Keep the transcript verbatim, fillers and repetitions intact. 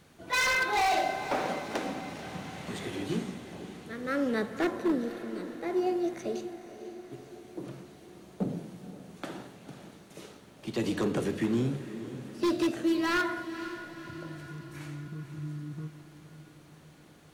Qu'est-ce que tu dis? Maman ne m'a pas puni, on n'a pas bien écrit. Qui t'a dit qu'on t'avait puni? C'est écrit là.